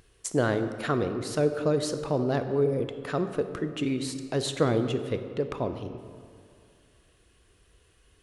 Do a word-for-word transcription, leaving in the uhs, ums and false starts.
Its name coming so close upon that word, comfort produced a strange effect upon him.